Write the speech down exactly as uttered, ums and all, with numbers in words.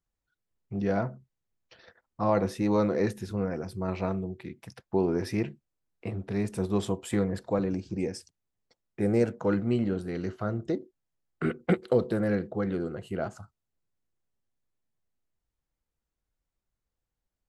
Ya. Ahora sí, bueno, esta es una de las más random que, que te puedo decir. Entre estas dos opciones, ¿cuál elegirías? ¿Tener colmillos de elefante o tener el cuello de una jirafa?